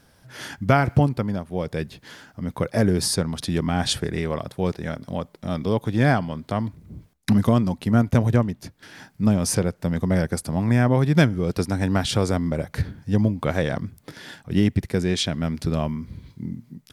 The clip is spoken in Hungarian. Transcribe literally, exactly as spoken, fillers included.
Bár pont a minap volt egy, amikor először most így a másfél év alatt volt egy olyan, olyan dolog, hogy én elmondtam, amikor annak kimentem, hogy amit nagyon szerettem, amikor megérkeztem Angliába, hogy nem üvöltöznek egymással az emberek, így a munkahelyem, hogy építkezésem, nem tudom,